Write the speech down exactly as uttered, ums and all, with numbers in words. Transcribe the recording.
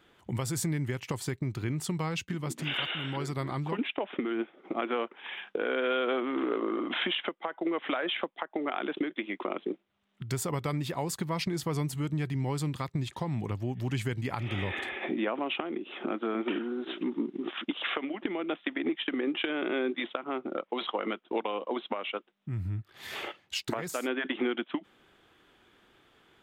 Und was ist in den Wertstoffsäcken drin zum Beispiel, was die Ratten und Mäuse dann anlockt? Kunststoffmüll, also äh, Fischverpackungen, Fleischverpackungen, alles Mögliche quasi. Das aber dann nicht ausgewaschen ist, weil sonst würden ja die Mäuse und Ratten nicht kommen, oder wo, wodurch werden die angelockt? Ja, wahrscheinlich. Also ich vermute mal, dass die wenigsten Menschen die Sache ausräumen oder auswaschen. Mhm. Stress. Was dann natürlich nur dazu